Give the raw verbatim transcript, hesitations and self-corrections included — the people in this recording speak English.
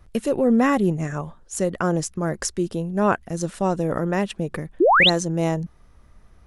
"If it were Mattie now," said honest Mark, speaking not as a father or matchmaker, but as a man.